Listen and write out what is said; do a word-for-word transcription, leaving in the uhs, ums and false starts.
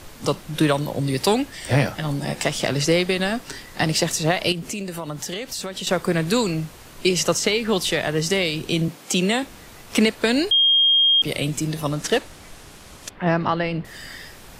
Dat doe je dan onder je tong. Ja, ja. En dan uh, krijg je L S D binnen. En ik zeg dus, hè, een tiende van een trip. Dus wat je zou kunnen doen, is dat zegeltje L S D in tienen knippen. Dan heb je een tiende van een trip. Um, alleen,